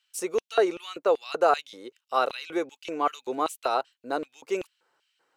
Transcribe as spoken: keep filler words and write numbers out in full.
ಸಿಗುತ್ತಾ ಇಲ್ವಾ ಅಂತ ವಾದ ಆಗಿ ಆ ರೈಲ್ವೆ ಬುಕಿಂಗ್ ಮಾಡೋ ಗುಮಾಸ್ತ ನನ್ ಬುಕಿಂಗ್